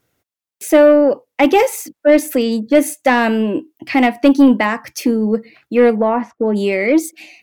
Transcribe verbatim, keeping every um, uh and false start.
So, I guess firstly, just um, kind of thinking back to your law school years,